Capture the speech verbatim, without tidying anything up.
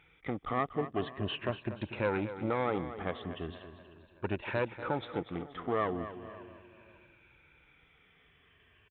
The compartment was constructed to carry nine passengers, but it had constantly twelve.